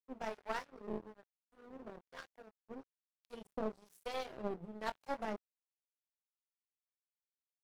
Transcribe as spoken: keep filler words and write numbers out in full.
bah, igual, on on a bien compris qu'il s'agissait euh, d'une approbation